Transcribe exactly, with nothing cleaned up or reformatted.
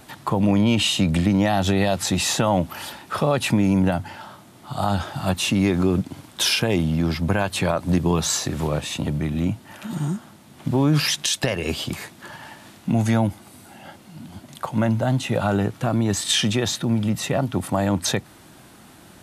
komuniści, gliniarze jacyś są, chodźmy im tam. A, a ci jego trzej już bracia dyboscy właśnie byli, mhm. było już czterech ich. Mówią, komendancie, ale tam jest trzydziestu milicjantów, mają C